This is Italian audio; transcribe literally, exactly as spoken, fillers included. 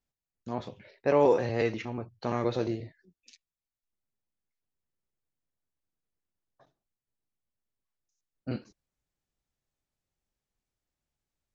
non lo so, però eh, diciamo è tutta una cosa di... Mm.